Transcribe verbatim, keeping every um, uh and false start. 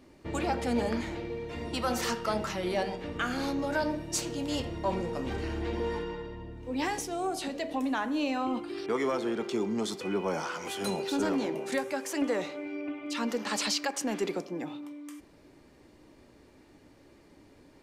우리 학교는 이번 사건 관련 아무런 책임이 없는 겁니다. 우리 한수 절대 범인 아니에요. 여기 와서 이렇게 음료수 돌려봐야 아무 소용없어요. 선생님, 우리 학교 학생들 저한테는 다 자식 같은 애들이거든요.